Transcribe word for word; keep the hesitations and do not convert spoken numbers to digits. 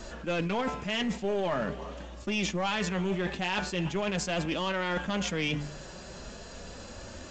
The North Penn Four. Please rise and remove your caps and join us as we honor our country.